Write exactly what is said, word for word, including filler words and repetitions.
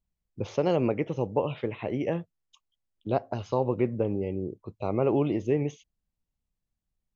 بس انا لما جيت اطبقها في الحقيقه، لا صعبه جدا. يعني كنت عمال اقول ازاي ميسي.